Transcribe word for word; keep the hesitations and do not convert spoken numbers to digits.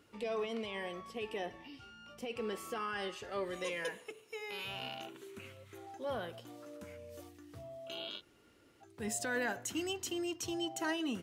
go in there and take a take a massage over there. Look. They start out teeny, teeny, teeny, tiny.